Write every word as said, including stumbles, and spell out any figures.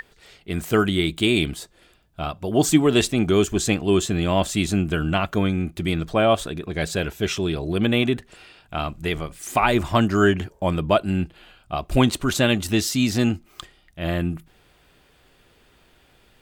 in thirty-eight games. Uh, but we'll see where this thing goes with Saint Louis in the offseason. They're not going to be in the playoffs, like, like I said, officially eliminated. Uh, they have a five hundred on the button uh, points percentage this season. And